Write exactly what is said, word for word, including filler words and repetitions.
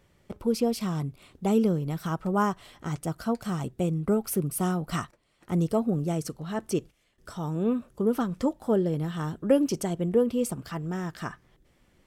ผู้เชี่ยวชาญได้เลยนะคะเพราะว่าอาจจะเข้าข่ายเป็นโรคซึมเศร้าค่ะอันนี้ก็ห่วงใยสุขภาพจิตของคุณผู้ฟังทุกคนเลยนะคะเรื่องจิตใจเป็นเรื่องที่สำคัญมากค่ะ